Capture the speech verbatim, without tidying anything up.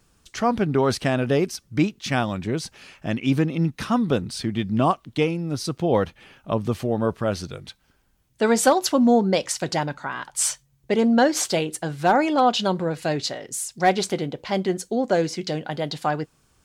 Trump-endorsed candidates beat challengers and even incumbents who did not gain the support of the former president. The results were more mixed for Democrats. But in most states, a very large number of voters, registered independents or those who don't identify with